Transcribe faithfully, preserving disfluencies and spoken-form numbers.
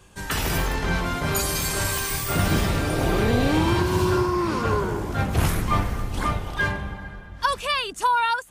Okay, Tauros,